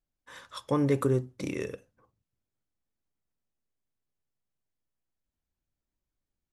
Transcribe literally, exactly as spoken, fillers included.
運んでくるっていう。